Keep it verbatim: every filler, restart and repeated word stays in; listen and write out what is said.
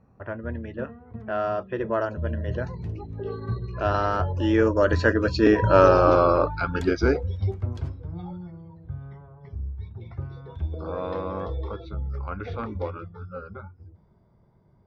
घटाउनु पनि मिल्यो, फेरि बढाउनु पनि मिल्यो। यो गरिसकेपछि हामीले चाहिँ हन्ड्रेडसम्म बनाउनु होइन